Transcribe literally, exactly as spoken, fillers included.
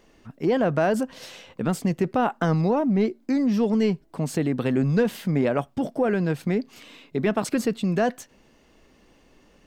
Et à la base, eh ben, ce n'était pas un mois, mais une journée qu'on célébrait, le neuf mai. Alors pourquoi le neuf mai ? Eh bien parce que c'est une date